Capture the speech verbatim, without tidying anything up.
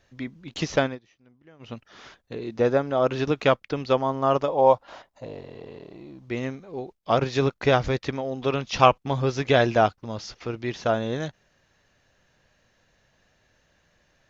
Bir iki sene düşündüm biliyor musun? Ee, dedemle arıcılık yaptığım zamanlarda o ee, benim o arıcılık kıyafetime onların çarpma hızı geldi aklıma sıfır bir saniyeliğine.